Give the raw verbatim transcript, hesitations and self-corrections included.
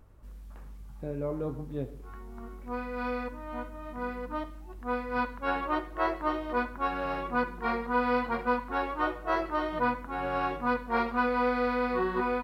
Allez, là, on met un couplet.